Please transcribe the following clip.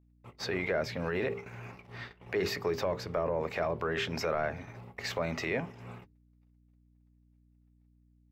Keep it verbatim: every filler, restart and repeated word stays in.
so you guys can read it. Basically talks about all the calibrations that I explained to you.